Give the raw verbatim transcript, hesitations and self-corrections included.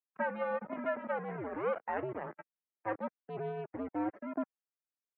참여 신청자는 모두 아리마. 가족끼리 그리고 친구